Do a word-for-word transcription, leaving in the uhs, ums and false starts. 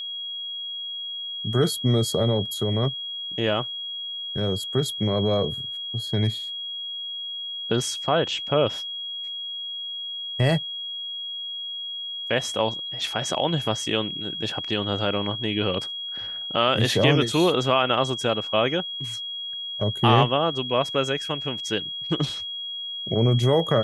Brisbane ist eine Option, ne? Ja, Ja, das ist Brisbane, aber ich weiß ja nicht. ist falsch. Perth. Hä? West aus. Ich weiß auch nicht, was die. Un- Ich habe die Unterteilung noch nie gehört. Äh, Ich ich auch gebe zu, nicht. es war eine asoziale Frage, Okay. aber du warst bei sechs von fünfzehn. Ohne Joker.